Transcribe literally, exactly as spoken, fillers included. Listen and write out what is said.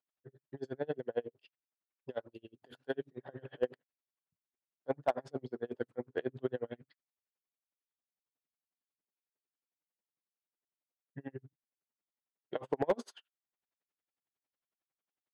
الميزانية اللي معاك، يعني بتختلف من حاجة لحاجة، فأنت على حسب ميزانيتك، فأنت إيه الدنيا معاك؟ إمم. لو في مصر